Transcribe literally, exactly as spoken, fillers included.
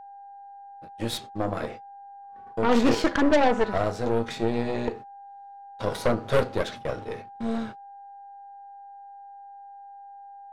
жүз мамай. Ал киши кандай азыр? Азыр о киши токсон төрт жашка келди.